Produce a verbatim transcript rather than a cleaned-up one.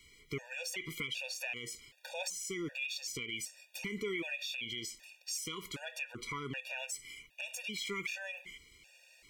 the state professional status, cost segregation studies, ten thirty-one exchanges, self-directed retirement accounts, entity structuring,